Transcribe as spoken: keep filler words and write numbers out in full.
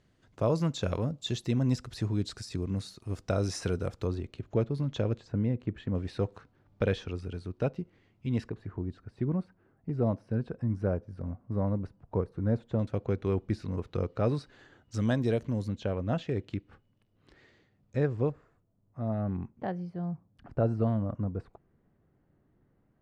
Това означава, че ще има ниска психологическа сигурност в тази среда, в този екип, което означава, че самия екип ще има висок прешър за резултати и ниска психологическа сигурност и зоната се нарича anxiety зона, зона на безпокойство. Не е случайно това, което е описано в този казус. За мен директно означава нашия екип е в ам, тази зона, в тази зона на, на безпокойство.